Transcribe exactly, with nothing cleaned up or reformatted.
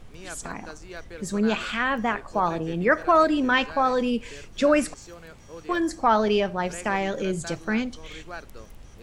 style. Because when you have that quality, and your quality, my quality, Joy's, one's quality of lifestyle is different,